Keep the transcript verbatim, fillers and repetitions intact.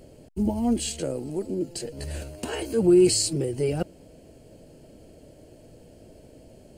Monster, wouldn't it? By the way, Smithy,